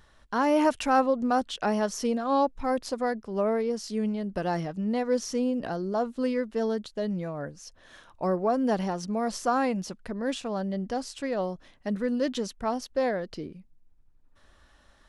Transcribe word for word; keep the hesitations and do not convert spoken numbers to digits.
I have traveled much, I have seen all parts of our glorious Union, but I have never seen a lovelier village than yours, or one that has more signs of commercial and industrial and religious prosperity."